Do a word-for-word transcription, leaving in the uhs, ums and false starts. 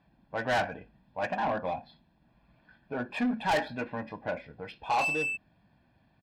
by gravity, like an hourglass. There are two types of differential pressure. There's positive